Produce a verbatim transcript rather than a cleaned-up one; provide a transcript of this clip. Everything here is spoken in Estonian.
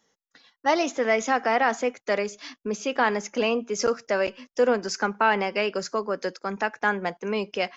Välistada ei saa ka erasektoris mis iganes kliendi suhte või turunduskampaania käigus kogutud kontaktandmete müüki.